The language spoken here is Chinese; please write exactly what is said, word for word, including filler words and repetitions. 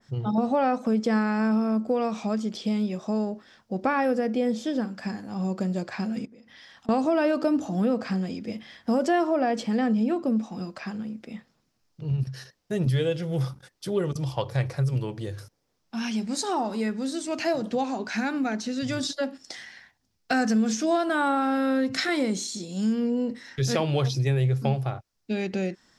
然嗯后后来回家过了好几天以后，我爸又在电视上看，然后跟着看了一遍，然后后来又跟朋友看了一遍，然后再后来前两天又跟朋友看了一遍。嗯，那你觉得这部就为什么这么好看，看这么多遍？啊，也不是好，也不是说它有多好看吧，其实就嗯，是，呃，怎么说呢，看也行。就消磨时间的一个方法。对对